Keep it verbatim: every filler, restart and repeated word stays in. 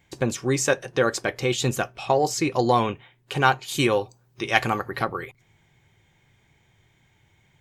participants reset their expectations that policy alone cannot heal the economic recovery.